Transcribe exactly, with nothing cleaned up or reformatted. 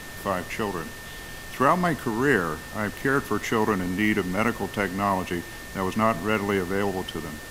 five children. Throughout my career, I've cared for children in need of medical technology that was not readily available to them.